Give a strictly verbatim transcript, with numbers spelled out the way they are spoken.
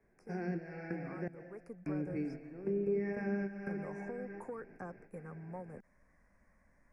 on the wicked brothers, and the whole court up in a moment.